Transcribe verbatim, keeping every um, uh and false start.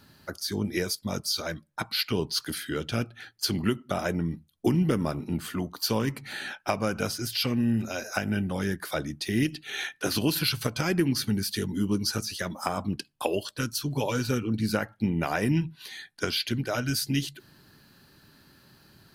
Aktion erstmals zu einem Absturz geführt hat. Zum Glück bei einem unbemannten Flugzeug, aber das ist schon eine neue Qualität. Das russische Verteidigungsministerium übrigens hat sich am Abend auch dazu geäußert und die sagten, nein, das stimmt alles nicht.